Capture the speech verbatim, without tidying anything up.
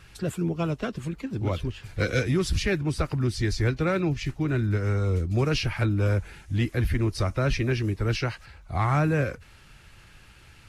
في المغالطات وفي الكذب. يوسف شاهد مستقبله السياسي، هل ترى انه باش يكون المرشح ل ألفين وتسعطاش ينجم يترشح على